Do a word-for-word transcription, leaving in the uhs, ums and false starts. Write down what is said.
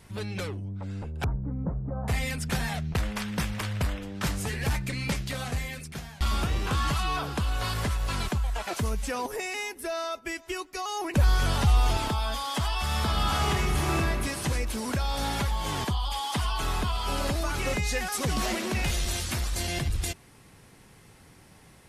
even know. Hands clap. Said I can make your hands clap. Put your hands up if you're going hard. It's way too dark. Oh, yeah, I'm going